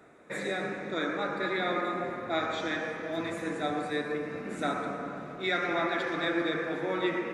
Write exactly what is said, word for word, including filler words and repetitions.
To je materijalno, pa će oni se zauzeti za to. Iako vam nešto ne bude po volji,